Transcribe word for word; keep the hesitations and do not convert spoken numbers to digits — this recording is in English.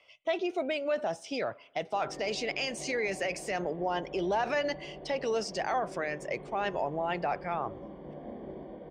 Thank you for being with us here at Fox Nation and Sirius X M one eleven. Take a listen to our friends at crime online dot com.